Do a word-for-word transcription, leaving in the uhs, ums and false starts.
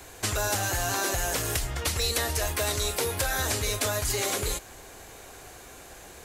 Mimi nataka nikukande kwa cheni.